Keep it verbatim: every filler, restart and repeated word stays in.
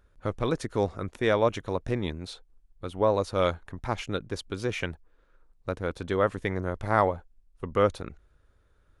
Her political and theological opinions, as well as her compassionate disposition, led her to do everything in her power for Burton.